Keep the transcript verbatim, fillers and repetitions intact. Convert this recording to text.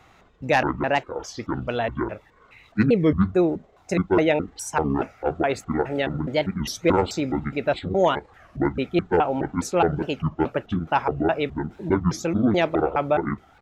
gara-gara konflik belajar. Ini begitu cerita yang sangat apa istilahnya menjadi inspirasi bagi kita semua, bagi kita umat Islam, bagi kita pecinta habaib, bagi seluruhnya para habaib